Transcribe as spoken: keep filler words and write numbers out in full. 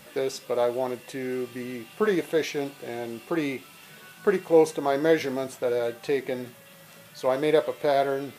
this, but I wanted to be pretty efficient and pretty pretty close to my measurements that I had taken. So I made up a pattern